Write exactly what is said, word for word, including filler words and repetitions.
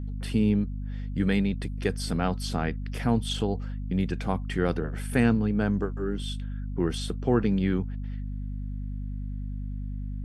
team. You may need to get some outside counsel. You need to talk to your other family members who are supporting you.